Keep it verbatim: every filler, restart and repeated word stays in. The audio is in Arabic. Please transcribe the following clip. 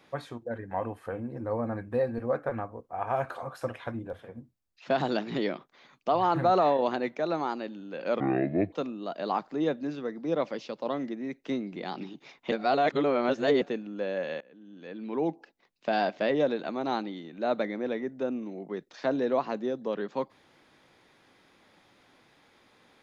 مشي وجري معروف، فاهمني؟ لو انا متضايق دلوقتي انا ببقى هك- هكسر الحديده، فاهمني؟ فعلا ايوه. طبعا بقى لو هنتكلم عن ال- الرياضات ال- العقليه بنسبه كبيره، فالشطرنج دي الكينج يعني. هي بقى لها كله بمزايا ال- ال- الملوك. ف- فهي للامانه يعني لعبه جميله جدا، وبتخلي الواحد يقدر يفكر